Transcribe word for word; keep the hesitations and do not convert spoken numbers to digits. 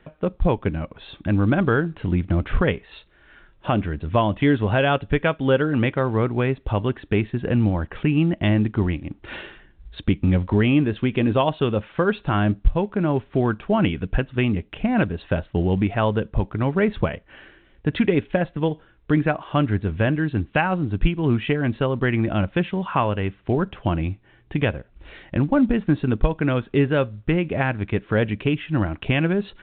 the Poconos. And remember to leave no trace. Hundreds of volunteers will head out to pick up litter and make our roadways, public spaces, and more clean and green. Speaking of green, this weekend is also the first time Pocono four twenty, the Pennsylvania Cannabis Festival, will be held at Pocono Raceway. The two-day festival brings out hundreds of vendors and thousands of people who share in celebrating the unofficial holiday four twenty together. And one business in the Poconos is a big advocate for education around cannabis